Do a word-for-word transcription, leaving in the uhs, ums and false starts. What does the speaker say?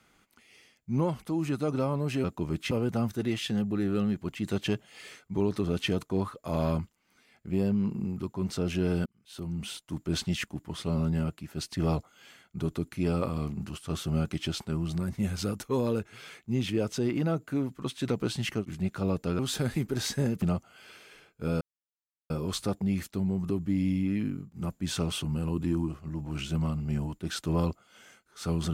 No, to už je tak dávno, že ako väčšina tam vtedy ešte neboli veľmi počítače, bolo to v začiatkoch a viem dokonca, že som tú pesničku poslal na nejaký festival do Tokia a dostal som nejaké čestné uznanie za to, ale nič viacej. Inak proste tá pesnička vznikala tak, že sa i presne na e, ostatných v tom období napísal som melódiu, Ľuboš Zeman mi ho textoval, samozrejme